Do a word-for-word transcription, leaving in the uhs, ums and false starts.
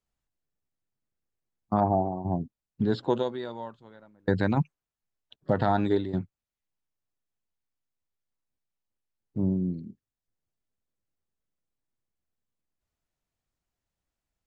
हाँ हाँ हाँ हाँ, जिसको तो अभी अवार्ड्स वगैरह मिले थे ना, पठान के लिए। हम्म।